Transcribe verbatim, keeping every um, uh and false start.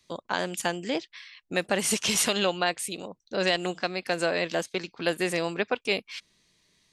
Adam Sandler, me parece que son lo máximo. O sea, nunca me canso de ver las películas de ese hombre porque